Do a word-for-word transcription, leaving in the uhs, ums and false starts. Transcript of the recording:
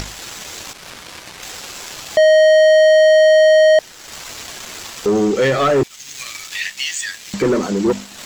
و إيه آي بيتكلم عن الوقت